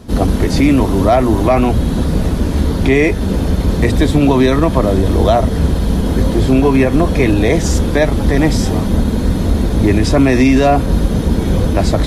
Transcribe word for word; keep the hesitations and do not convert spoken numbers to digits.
campesino, rural, urbano, que este es un gobierno para dialogar, este es un gobierno que les pertenece, y en esa medida las acciones